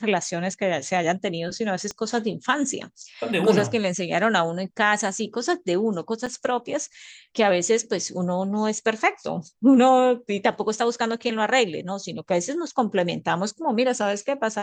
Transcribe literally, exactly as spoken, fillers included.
relaciones que se hayan tenido, sino a veces cosas de infancia, De cosas que uno. le enseñaron a uno en casa, sí, cosas de uno, cosas propias que a veces pues uno no es perfecto, uno y tampoco está buscando quien lo arregle, ¿no? Sino que a veces nos complementamos como, mira, ¿sabes qué pasa?